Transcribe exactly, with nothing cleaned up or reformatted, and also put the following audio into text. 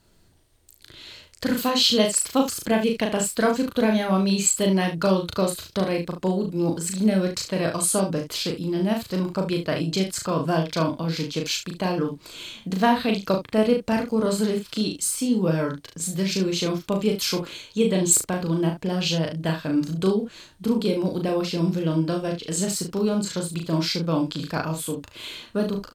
Trwa śledztwo w sprawie katastrofy, która miała miejsce na Gold Coast wczoraj po południu. Zginęły cztery osoby, trzy inne, w tym kobieta i dziecko, walczą o życie w szpitalu. Dwa helikoptery parku rozrywki SeaWorld zderzyły się w powietrzu. Jeden spadł na plażę dachem w dół, drugiemu udało się wylądować, zasypując rozbitą szybą kilka osób. Według